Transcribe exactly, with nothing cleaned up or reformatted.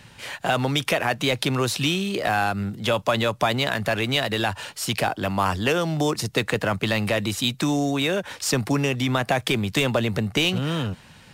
uh, memikat hati Hakim Rosli. Um, jawapan-jawapannya antaranya adalah sikap lemah lembut serta keterampilan gadis itu ya sempurna di mata Hakim. Itu yang paling penting. Hmm.